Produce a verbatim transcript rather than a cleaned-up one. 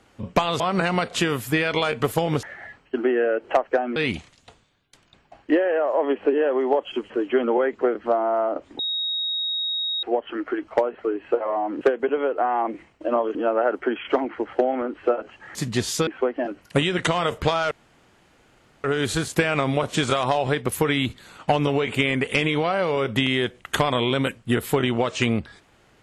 Buzz one, how much of the Adelaide performance? Should be a tough game. B. Yeah, obviously, yeah, we watched it during the week. We've uh, watched them pretty closely, so um, a fair bit of it. Um, and obviously, you know, they had a pretty strong performance uh, Did you see? this weekend. Are you the kind of player who sits down and watches a whole heap of footy on the weekend anyway, or do you kind of limit your footy watching